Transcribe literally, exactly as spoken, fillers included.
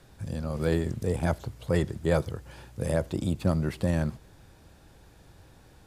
You know, they, they have to play together. They have to each understand